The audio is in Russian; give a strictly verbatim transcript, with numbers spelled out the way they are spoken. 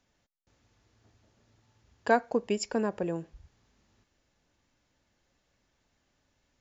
как купить коноплю